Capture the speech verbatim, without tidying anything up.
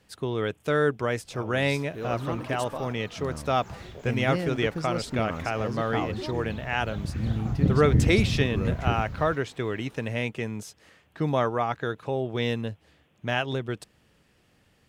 Schooler at third, Bryce Terang uh, from California at shortstop. Then the outfield, you have Connor Scott, Kyler Murray, and Jordan Adams. The rotation, uh, Carter Stewart, Ethan Hankins, Kumar Rocker, Cole Winn, Matt Liberty.